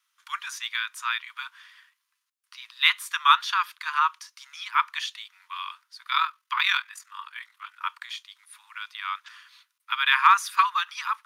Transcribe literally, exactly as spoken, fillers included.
Bundesliga-Zeit über die letzte Mannschaft gehabt, die nie abgestiegen war. Sogar Bayern ist mal irgendwann abgestiegen vor hundert Jahren. Aber der H S V war nie abgestiegen.